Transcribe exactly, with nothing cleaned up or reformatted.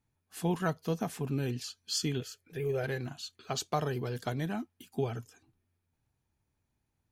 Fou rector de Fornells, Sils, Riudarenes, l'Esparra i Vallcanera i Quart.